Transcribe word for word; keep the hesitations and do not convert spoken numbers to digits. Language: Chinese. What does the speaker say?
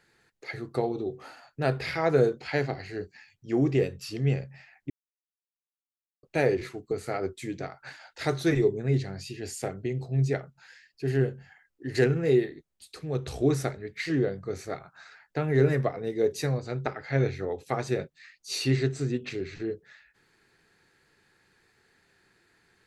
拍出高度。那他的拍法是由点及面，带出哥斯拉的巨大。他最有名的一场戏是伞兵空降，就是人类通过投伞去支援哥斯拉。当人类把那个降落伞打开的时候，发现其实自己只是